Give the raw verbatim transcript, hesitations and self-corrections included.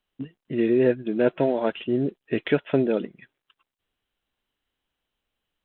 Il est l'élève de Nathan Rachlin et Kurt Sonderling.